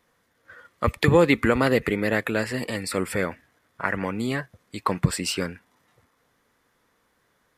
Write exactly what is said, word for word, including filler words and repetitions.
Obtuvo diploma de primera clase en solfeo, armonía y composición.